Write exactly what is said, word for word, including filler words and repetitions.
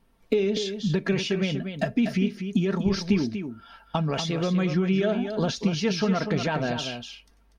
És de creixement epífit i arbustiu. Amb la seva majoria, les tiges són arquejades.